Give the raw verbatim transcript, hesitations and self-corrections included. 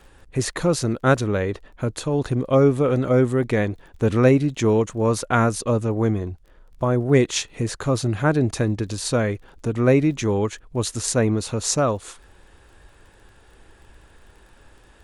His cousin Adelaide had told him over and over again that Lady George was as other women, by which his cousin had intended to say that Lady George was the same as herself.